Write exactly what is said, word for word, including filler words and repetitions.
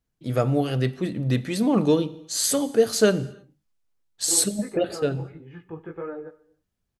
Il va mourir d'épu- d'épuisement, le gorille. Cent personnes. Donc, tu Cent sais qu'avec un personnes. gorille, juste pour te faire la...